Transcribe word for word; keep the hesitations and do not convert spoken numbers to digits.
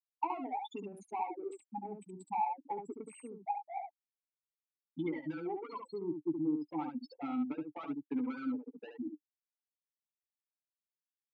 I'm actually going to say that it's mental time also the truth out there. Yeah, no, what we're not seeing is more science. Um, those studies have been around a little bit.